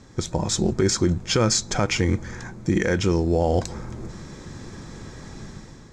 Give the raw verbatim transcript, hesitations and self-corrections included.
as possible, basically just touching the edge of the wall.